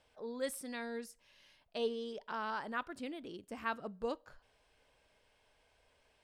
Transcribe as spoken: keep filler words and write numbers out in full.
listeners a uh, an opportunity to have a book